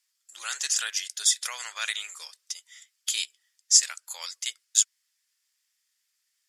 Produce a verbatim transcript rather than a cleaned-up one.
Durante il tragitto si trovano vari lingotti che, se raccolti,